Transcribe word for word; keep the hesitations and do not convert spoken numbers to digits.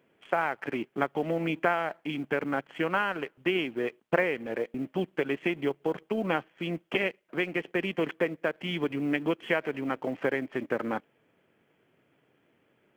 sacri, la comunità internazionale deve premere in tutte le sedi opportune affinché venga esperito il tentativo di un negoziato, di una conferenza internazionale.